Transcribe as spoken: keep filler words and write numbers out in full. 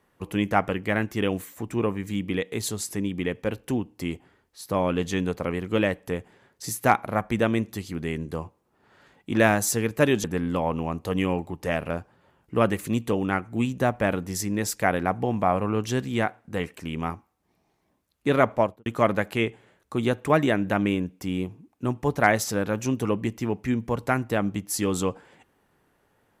opportunità per garantire un futuro vivibile e sostenibile per tutti, sto leggendo tra virgolette, si sta rapidamente chiudendo. Il segretario dell'ONU, Antonio Guterres, lo ha definito una guida per disinnescare la bomba a orologeria del clima. Il rapporto ricorda che con gli attuali andamenti non potrà essere raggiunto l'obiettivo più importante e ambizioso